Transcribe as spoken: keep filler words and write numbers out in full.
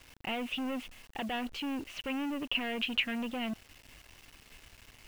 As he was about to spring into the carriage, he turned again.